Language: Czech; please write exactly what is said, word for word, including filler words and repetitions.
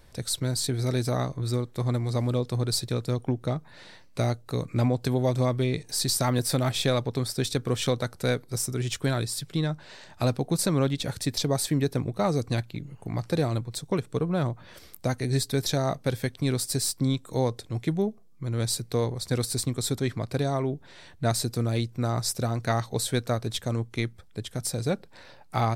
tak jsme si vzali za vzor toho nebo za model toho desetiletého kluka, tak namotivovat ho, aby si sám něco našel a potom si to ještě prošel, tak to je zase trošičku jiná disciplína. Ale pokud jsem rodič a chci třeba svým dětem ukázat nějaký jako materiál nebo cokoliv podobného, tak existuje třeba perfektní rozcestník od Nukibu, jmenuje se to vlastně rozcestník osvětových materiálů, dá se to najít na stránkách osvěta tečka nukib tečka cé zet a